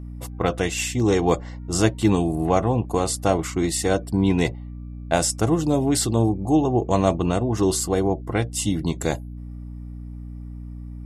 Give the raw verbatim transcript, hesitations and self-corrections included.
Протащила его, закинув в воронку, оставшуюся от мины. Осторожно высунув голову, он обнаружил своего противника.